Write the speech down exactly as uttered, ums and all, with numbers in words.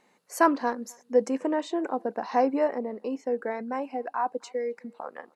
Sometimes, the definition of a behavior in an ethogram may have arbitrary components.